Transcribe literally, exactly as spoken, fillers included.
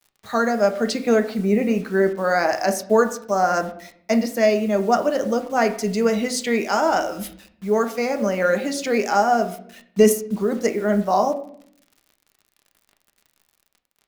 part of a particular community group or a, a sports club, and to say, you know, what would it look like to do a history of your family or a history of this group that you're involved